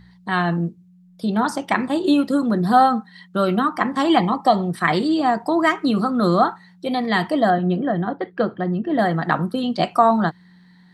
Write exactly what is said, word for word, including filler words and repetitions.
à, thì nó sẽ cảm thấy yêu thương mình hơn, rồi nó cảm thấy là nó cần phải à, cố gắng nhiều hơn nữa. Cho nên là cái lời những lời nói tích cực là những cái lời mà động viên trẻ con là